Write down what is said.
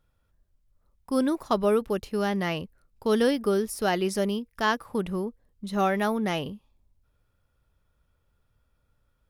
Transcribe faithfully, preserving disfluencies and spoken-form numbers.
কোনো খবৰো পঠিওৱা নাই কলৈ গল ছোৱালীজনী কাক সোধো ঝৰ্ণাও নাই